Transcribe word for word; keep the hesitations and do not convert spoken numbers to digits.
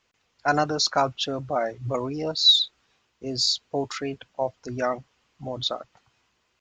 Another sculpture by Barrias is "Portrait of the Young Mozart".